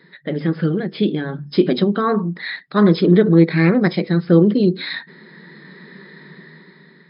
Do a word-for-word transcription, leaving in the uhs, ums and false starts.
Tại vì sáng sớm là chị, ờ, chị phải trông con, con nhà chị mới được mười tháng mà chạy sáng sớm thì